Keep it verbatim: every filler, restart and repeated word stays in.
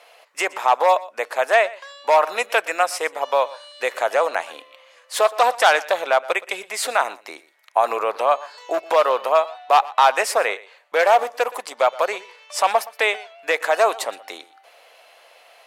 जे भाव देखा जाए वर्णित दिन से भाव देखा जाऊ नाही। स्वतः चालित होला परि केही दिसु नाहंती। अनुरोध उपरोध बा आदेश रे बेढ़ा भितर को जीवा परि समस्ते देखा जाउछंती।